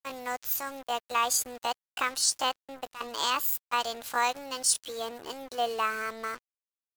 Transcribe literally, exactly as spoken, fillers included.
Nutzung der gleichen Wettkampfstätten begann erst bei den folgenden Spielen in Lillehammer.